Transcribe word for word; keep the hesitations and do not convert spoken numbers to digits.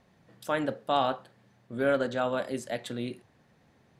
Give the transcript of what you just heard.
find the path where the Java is actually